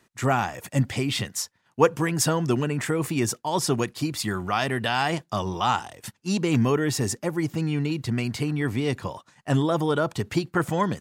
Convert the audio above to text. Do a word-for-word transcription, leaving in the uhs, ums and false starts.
drive, and patience. What brings home the winning trophy is also what keeps your ride or die alive. eBay Motors has everything you need to maintain your vehicle and level it up to peak performance.